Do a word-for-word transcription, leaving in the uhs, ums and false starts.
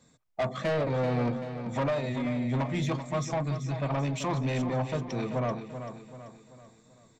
Après, euh, voilà, il y en a plusieurs façons de de faire la même chose, mais, mais en fait, euh, voilà,